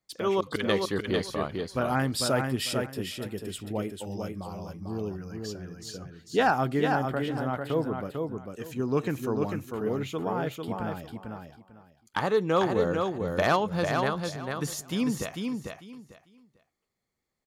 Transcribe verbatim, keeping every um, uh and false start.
It'll look good next year, P S five. But I'm psyched as shit to, to get this white OLED model. I'm really, really excited. So yeah, I'll give you my impressions in October. But if you're looking for one, pre-orders are live. Keep an eye Keep an eye out. Out of nowhere, Valve has announced the Steam Deck.